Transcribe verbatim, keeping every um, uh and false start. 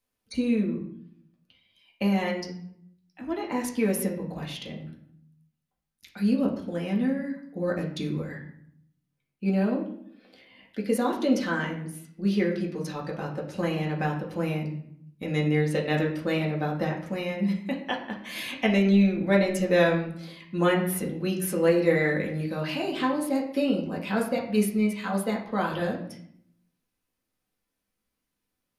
two. And I want to ask you a simple question. Are you a planner or a doer? You know, because oftentimes we hear people talk about the plan, about the plan, and then there's another plan about that plan. And then you run into them months and weeks later and you go, hey, how is that thing? Like, how's that business? How's that product?